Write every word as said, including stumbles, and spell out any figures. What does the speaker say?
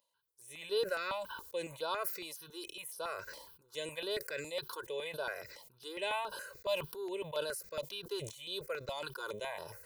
जिले दा पंजाह् फीसदी हिस्सा जंगलें कन्नै खटोए दा ऐ जेह्ड़ा भरपूर बनस्पति ते जीव प्रदान करदा ऐ